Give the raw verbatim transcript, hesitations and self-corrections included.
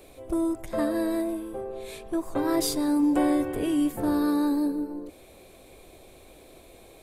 不开有花香的地方。